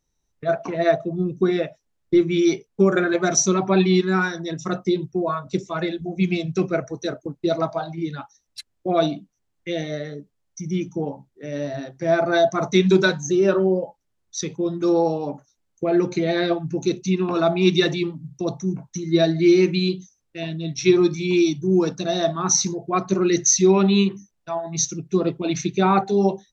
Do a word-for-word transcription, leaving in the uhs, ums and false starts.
perché comunque devi correre verso la pallina e nel frattempo anche fare il movimento per poter colpire la pallina. Poi eh, ti dico, eh, per, partendo da zero, secondo quello che è un pochettino la media di un po' tutti gli allievi, eh, nel giro di due, tre, massimo quattro lezioni da un istruttore qualificato,